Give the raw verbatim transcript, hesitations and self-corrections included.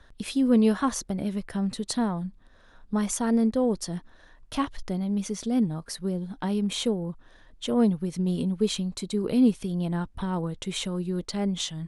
If you and your husband ever come to town, my son and daughter, Captain and Missus Lennox, will, I am sure, join with me in wishing to do anything in our power to show you attention.